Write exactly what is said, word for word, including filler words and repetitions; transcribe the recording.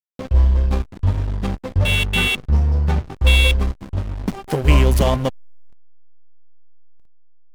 The wheels on the